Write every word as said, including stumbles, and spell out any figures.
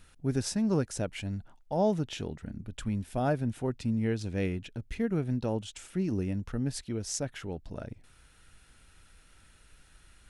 With a single exception, all the children between five and fourteen years of age appear to have indulged freely in promiscuous sexual play.